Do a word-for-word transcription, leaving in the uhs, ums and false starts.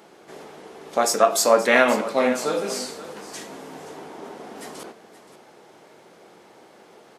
Place it upside down on a clean surface.